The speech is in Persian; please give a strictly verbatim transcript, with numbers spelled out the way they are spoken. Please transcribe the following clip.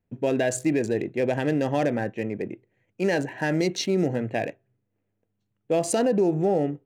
فوتبال دستی بذارید یا به همه نهار مجانی بدید. این از همه چی مهمتره. داستان دوم